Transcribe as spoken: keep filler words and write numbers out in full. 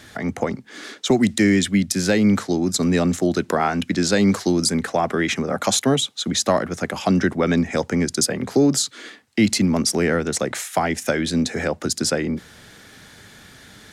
point. So what we do is we design clothes on the Unfolded brand. We design clothes in collaboration with our customers. So we started with like one hundred women helping us design clothes. eighteen months later, there's like five thousand who help us design